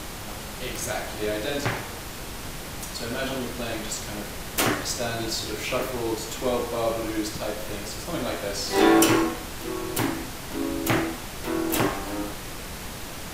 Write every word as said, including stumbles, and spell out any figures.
exactly identical. So imagine you're playing just kind of a standard sort of shuffled twelve bar blues type thing, so something like this.